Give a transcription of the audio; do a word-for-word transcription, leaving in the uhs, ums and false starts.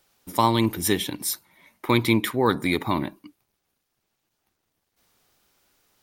the following positions, pointing toward the opponent.